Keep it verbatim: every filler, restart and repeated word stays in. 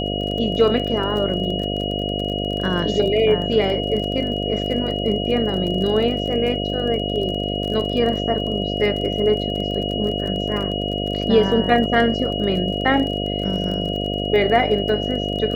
y yo me quedaba dormida. Ah, y yo sí, le decía, claro. es que, es que no, entiéndame, no es el hecho de que no quiera estar con usted, es el hecho de que estoy muy cansada. Claro. Y es un cansancio mental, uh-huh. ¿verdad? Entonces yo creo